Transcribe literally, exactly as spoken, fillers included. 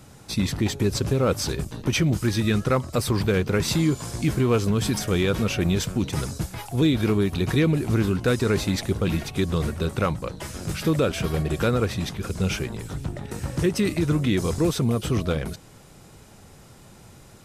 российской спецоперации, почему президент Трамп осуждает Россию и превозносит свои отношения с Путиным, выигрывает ли Кремль в результате российской политики Дональда Трампа, что дальше в американо-российских отношениях. Эти и другие вопросы мы обсуждаем.